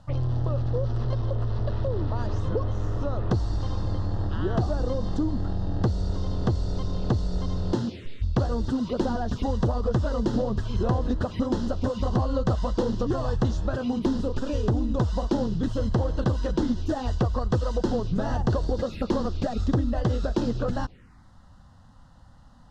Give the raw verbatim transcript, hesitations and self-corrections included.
What's up? Yeah. Felrontunk Felrontunk az álláspont, hallgass Ferontpont. Leadlik a főutca frontra, hallod a fatont. A talajt ismerem, úgy húzok ré, undok vakon. Viszont folytatok-e beat-et, takard a gramofont. Mert kapod azt a karakter, ki minden lébe két ranát.